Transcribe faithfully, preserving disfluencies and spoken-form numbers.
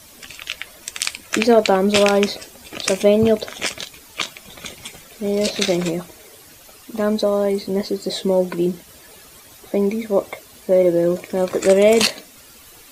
These are damselized, so vineyard. Yeah, this is in here. Damselized, and this is the small green. I find these work very well. Now I've got the red,